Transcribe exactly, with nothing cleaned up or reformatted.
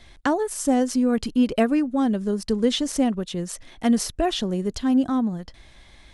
Alice says you are to eat every one of those delicious sandwiches, and especially the tiny omelette.